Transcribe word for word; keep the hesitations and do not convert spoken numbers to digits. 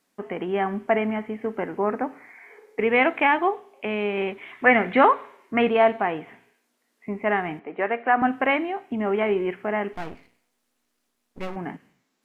lotería, un premio así súper gordo, primero que hago, eh, bueno, yo me iría del país, sinceramente. Yo reclamo el premio y me voy a vivir fuera del país, de una.